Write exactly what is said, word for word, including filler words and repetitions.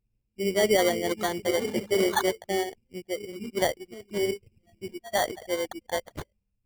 ibibazo abanyarwanda bategereje ko ibita iterambere